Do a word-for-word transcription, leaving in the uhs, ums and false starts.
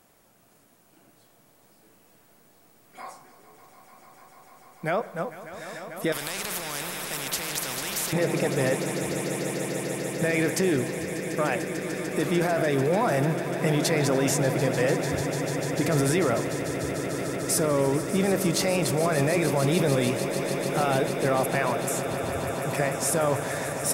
No, no. If you have a negative one and you change the least significant bit, negative two, right. If you have a one and you change the least significant bit, it becomes a zero. So even if you change one and negative one evenly, uh, they're off balance. Okay, so